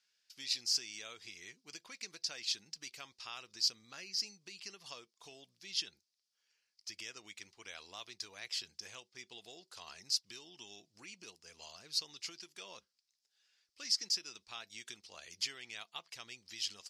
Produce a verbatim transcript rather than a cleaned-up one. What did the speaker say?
Vision C E O here with a quick invitation to become part of this amazing beacon of hope called Vision. Together we can put our love into action to help people of all kinds build or rebuild their lives on the truth of God. Please consider the part you can play during our upcoming Visionathon.